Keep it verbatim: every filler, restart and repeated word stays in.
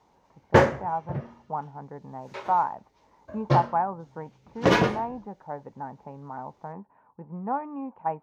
to three thousand one hundred eighty-five. New South Wales has reached two major COVID nineteen milestones with no new cases